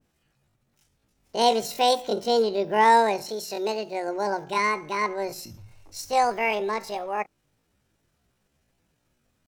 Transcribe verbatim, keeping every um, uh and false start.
David's faith continued to grow as he submitted to the will of God. God was still very much at work.